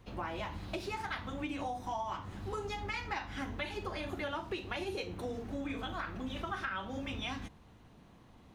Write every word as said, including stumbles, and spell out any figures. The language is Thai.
ไว้อะไอ้เหี้ยขนาดมึงวิดีโอคอลอะมึงยังแม่งแบบหันไปให้ตัวเองคนเดียวแล้วปิดไม่ให้เห็นกูกูอยู่ข้างหลังมึงยังต้องหามุมอย่างเงี้ย